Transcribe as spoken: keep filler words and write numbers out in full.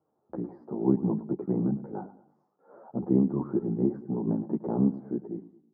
Kriegst ruhigen und bequemen Platz, an dem du für die nächsten Momente ganz für dich